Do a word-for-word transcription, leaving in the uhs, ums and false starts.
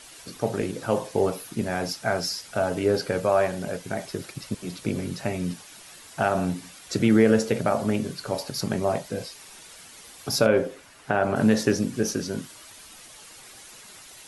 it's probably helpful if, you know, as, as uh, the years go by and OpenActive continues to be maintained, um, to be realistic about the maintenance cost of something like this. So, um, and this isn't, this isn't